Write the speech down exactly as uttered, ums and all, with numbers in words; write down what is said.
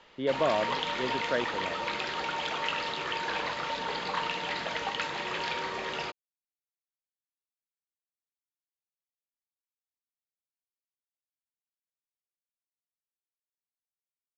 The above is a tracer level.